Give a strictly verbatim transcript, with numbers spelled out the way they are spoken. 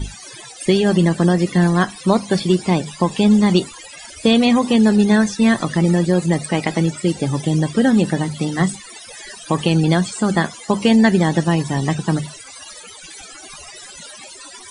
水曜日のこの時間はもっと知りたい保険ナビ。生命保険の見直しやお金の上手な使い方について保険のプロに伺っています。保険見直し相談、保険ナビのアドバイザー中亀。